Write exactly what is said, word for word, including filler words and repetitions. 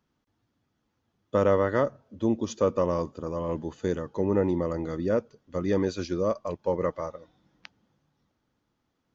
Per a vagar d'un costat a l'altre de l'Albufera com un animal engabiat, valia més ajudar el pobre pare.